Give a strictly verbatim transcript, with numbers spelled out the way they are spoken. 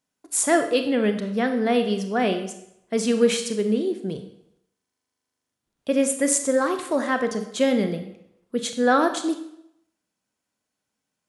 Not so ignorant of young ladies' ways as you wish to believe me. It is this delightful habit of journaling which largely